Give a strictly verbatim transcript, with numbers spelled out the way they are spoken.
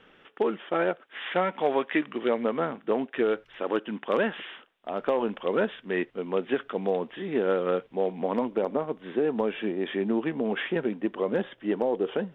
Pas le faire sans convoquer le gouvernement. Donc, euh, ça va être une promesse. Encore une promesse, mais euh, m'a dire, comme on dit, euh, mon, mon oncle Bernard disait, moi, j'ai, j'ai nourri mon chien avec des promesses, puis il est mort de faim.